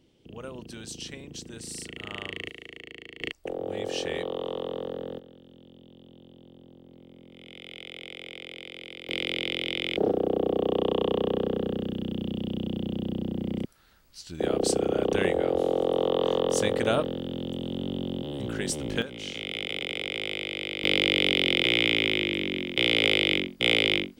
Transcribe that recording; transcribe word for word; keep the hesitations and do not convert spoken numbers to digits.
what I will do is change this um, wave shape. Let's do the opposite of that. There you go. Sync it up. Increase the pitch.